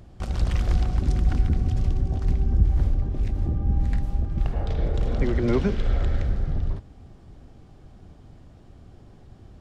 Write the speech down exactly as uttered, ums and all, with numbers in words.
Think we can move it?